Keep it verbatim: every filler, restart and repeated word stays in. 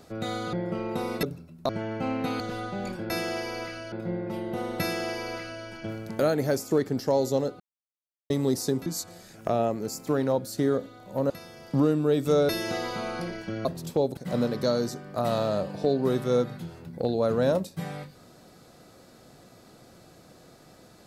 It only has three controls on it, extremely simple. Um, there's three knobs here on it. Room reverb, up to twelve, and then it goes uh, hall reverb all the way around.